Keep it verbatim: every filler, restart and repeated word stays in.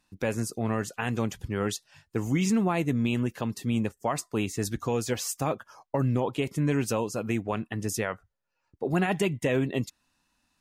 business owners and entrepreneurs, the reason why they mainly come to me in the first place is because they're stuck or not getting the results that they want and deserve. But when I dig down into